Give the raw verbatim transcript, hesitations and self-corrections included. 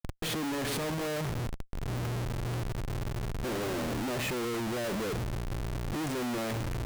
in there somewhere. Uh, I'm not sure where he's at, but he's in there.